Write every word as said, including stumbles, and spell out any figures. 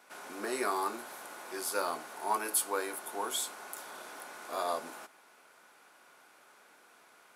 Mayon is um, on its way, of course. Um,